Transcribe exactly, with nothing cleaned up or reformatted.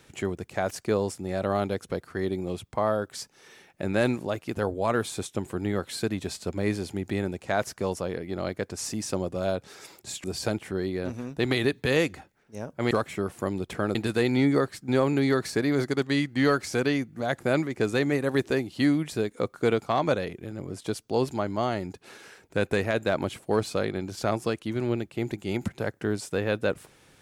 picture with the Catskills and the Adirondacks by creating those parks. And then, like, their water system for New York City just amazes me. Being in the Catskills, I you know I got to see some of that. The century, uh, mm-hmm. they made it big. Yeah, I mean, structure from the turn of. Did they New York know New York City was going to be New York City back then? Because they made everything huge that could accommodate, and it was just blows my mind that they had that much foresight. And it sounds like even when it came to game protectors, they had that.